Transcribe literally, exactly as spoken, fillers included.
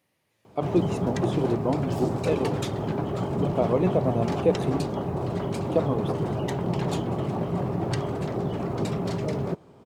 (Applaudissements sur les bancs du groupe R N U.) La parole est à Madame Catherine Kamowski.